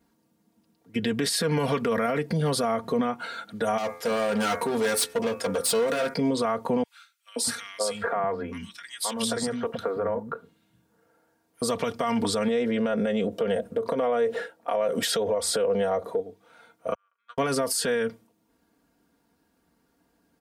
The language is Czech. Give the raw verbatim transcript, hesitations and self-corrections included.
Kdyby si mohl do realitního zákona dát nějakou věc podle tebe, co o realitnímu zákonu schází? Máme tady něco přes rok. Zaplať pánbu za něj, víme, není úplně dokonalej, ale už souhlasí o nějakou novelizaci.